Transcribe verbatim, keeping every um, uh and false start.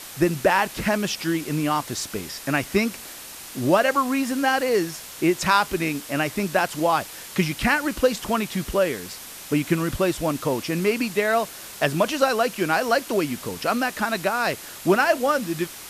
than bad chemistry in the office space. And I think whatever reason that is, it's happening, and I think that's why. Because you can't replace twenty-two players, but you can replace one coach. And maybe, Daryl, as much as I like you, and I like the way you coach, I'm that kind of guy. When I won the